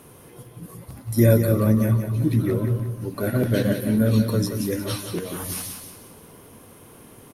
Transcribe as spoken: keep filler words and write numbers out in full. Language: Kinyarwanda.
byagabanya ku buryo bugaragara ingaruka zigera ku bantu